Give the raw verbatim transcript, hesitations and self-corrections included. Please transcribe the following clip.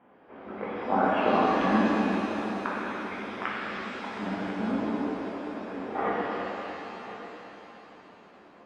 Flash on.